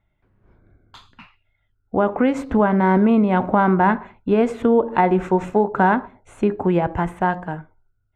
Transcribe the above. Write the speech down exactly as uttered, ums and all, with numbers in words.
Wakristo wanaamini ya kwamba Yesu alifufuka siku ya Pasaka.